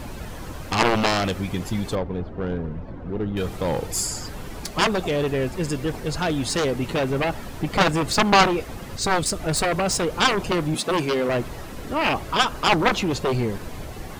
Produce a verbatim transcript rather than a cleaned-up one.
I don't mind if we continue talking as friends. What are your thoughts? I look at it as is the diff- is how you say it, because if I because if somebody so if so if I say I don't care if you stay here, like no, I I want you to stay here.